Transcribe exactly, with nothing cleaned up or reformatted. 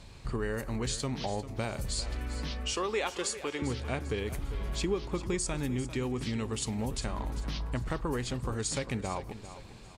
career and wished them all the best. Shortly after splitting with Epic, she would quickly sign a new deal with Universal Motown in preparation for her second album.